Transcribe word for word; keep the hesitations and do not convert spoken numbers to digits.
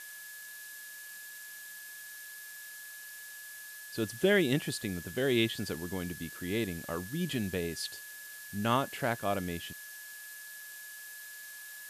So it's very interesting that the variations that we're going to be creating are region-based, not track automation.